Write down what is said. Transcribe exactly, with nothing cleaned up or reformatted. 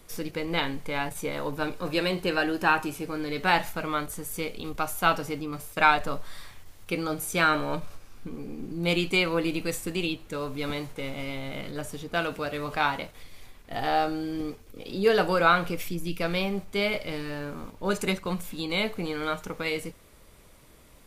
dipendente, eh. Si è ov- ovviamente valutati secondo le performance, se in passato si è dimostrato che non siamo meritevoli di questo diritto, ovviamente eh, la società lo può revocare. Um, io lavoro anche fisicamente eh, oltre il confine, quindi in un altro paese